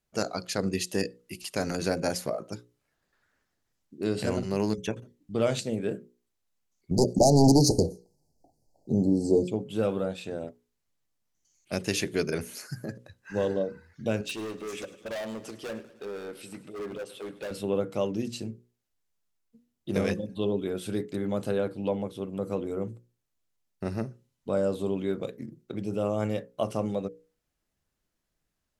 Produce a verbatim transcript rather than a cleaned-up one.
Da akşam da işte iki tane özel ders vardı. Ee, E sen onlar olunca branş neydi? Bu- Ben İngilizce. İngilizce. Çok güzel branş ya. ha, teşekkür ederim. Vallahi ben şeye böyle şartları anlatırken e, fizik böyle biraz soyut ders olarak kaldığı için Evet. inanılmaz zor oluyor. Sürekli bir materyal kullanmak zorunda kalıyorum. Hı hı. Bayağı zor oluyor. Bir de daha hani atanmadım.